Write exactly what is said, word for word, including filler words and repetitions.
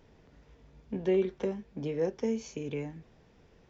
дельта девятая серия